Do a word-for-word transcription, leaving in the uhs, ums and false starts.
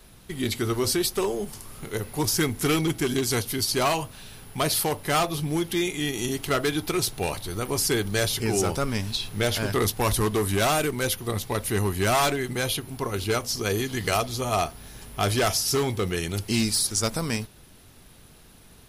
Seguinte, quer dizer, vocês estão é, concentrando inteligência artificial, mas focados muito em, em, em equipamento de transporte, né? Você mexe com, Exatamente. mexe é. com o transporte rodoviário, mexe com o transporte ferroviário e mexe com projetos aí ligados à aviação também, né? Isso, exatamente.